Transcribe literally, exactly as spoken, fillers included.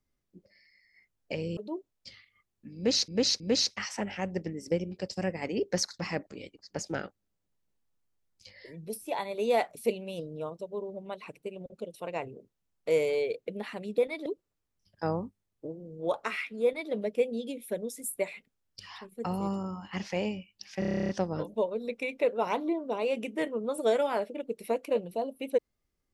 آه، برضه مش مش مش احسن حد بالنسبه لي ممكن اتفرج عليه، بس كنت بحبه يعني، كنت بسمعه. بصي انا ليا فيلمين يعتبروا هما الحاجتين اللي ممكن اتفرج عليهم. آه ابن حميدان اللي اه واحيانا لما كان يجي في فانوس السحر، مش عارفه انت. اه عارفاه عارفاه طبعا. بقول لك ايه، كان معلم معايا جدا من وانا صغيره، وعلى فكره كنت فاكره ان فعلا في